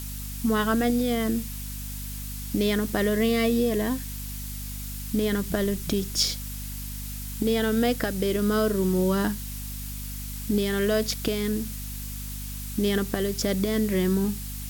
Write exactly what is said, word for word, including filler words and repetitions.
mwaka manyien nino pa luring ayela nino pa lutic nino me kabedo ma orumowa nino loc ken nino pa lucaden remo.